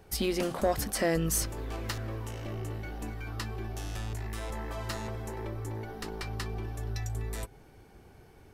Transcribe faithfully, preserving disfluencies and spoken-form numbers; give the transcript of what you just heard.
using quarter turns.